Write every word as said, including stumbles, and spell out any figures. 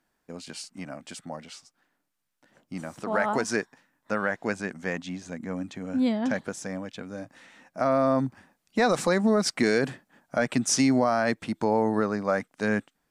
It was just, you know, just more just, you know, the Flaw. requisite, the requisite veggies that go into a yeah. type of sandwich of that. Um, yeah, the flavor was good. I can see why people really like the